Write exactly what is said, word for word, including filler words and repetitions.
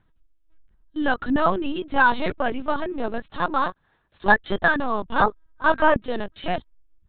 લખનૌની જાહેર પરિવહન વ્યવસ્થામાં સ્વચ્છતાનો અભાવ આઘાતજનક છે.